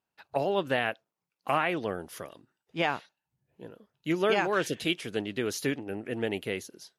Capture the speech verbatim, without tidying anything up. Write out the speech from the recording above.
all of that I learned from. Yeah. You know, you learn yeah. more as a teacher than you do a student in, in many cases.